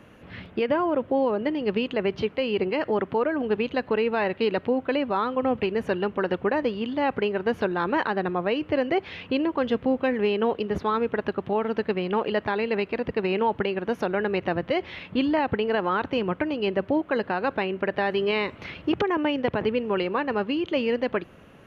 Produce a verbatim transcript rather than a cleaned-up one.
ஏதோ ஒரு பூவை வந்து நீங்கள் வீட்டில் வச்சுக்கிட்டே இருங்க. ஒரு பொருள் உங்கள் வீட்டில் குறைவாக இருக்குது, இல்லை பூக்களே வாங்கணும் அப்படின்னு சொல்லும் பொழுது கூட அது இல்லை அப்படிங்கிறத சொல்லாமல் அதை நம்ம வைத்திருந்து இன்னும் கொஞ்சம் பூக்கள் வேணும், இந்த சுவாமி படத்துக்கு போடுறதுக்கு வேணும், இல்லை தலையில் வைக்கிறதுக்கு வேணும் அப்படிங்கிறத சொல்லணுமே தவிர்த்து இல்லை அப்படிங்கிற வார்த்தையை மட்டும் நீங்கள் இந்த பூக்களுக்காக பயன்படுத்தாதீங்க. இப்போ நம்ம இந்த பதிவின் மூலயமா நம்ம வீட்டில் இருந்தபடி